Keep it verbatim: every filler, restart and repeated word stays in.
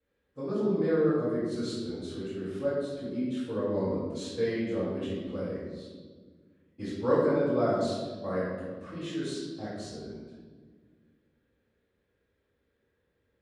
The little mirror of existence which reflects to each for a moment the stage on which he plays, is broken at last by a capricious accident.